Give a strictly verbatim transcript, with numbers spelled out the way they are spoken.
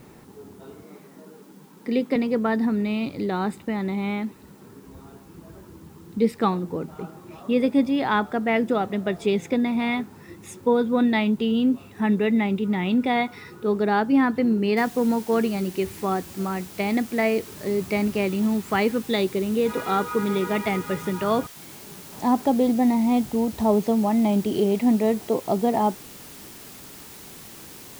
Click करने के बाद हमने लास्ट पे आना है डिस्काउंट कोड पे। ये देखें जी, आपका बैग जो आपने परचेज़ करना है सपोज़ वो नाइनटीन हंड्रेड नाइन्टी नाइन का है, तो अगर आप यहाँ पे मेरा प्रोमो कोड यानी कि फातिमा टेन अप्लाई टेन कह रही हूँ फाइव अप्लाई करेंगे तो आपको मिलेगा टेन परसेंट ऑफ। आपका बिल बना है two thousand one ninety eight hundred, तो अगर आप